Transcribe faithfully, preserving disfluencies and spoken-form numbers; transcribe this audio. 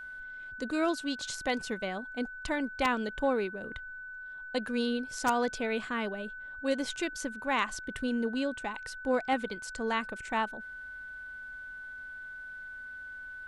The girls reached Spencervale and turned down the Torrey Road, a green, solitary highway where the strips of grass between the wheel tracks bore evidence to lack of travel.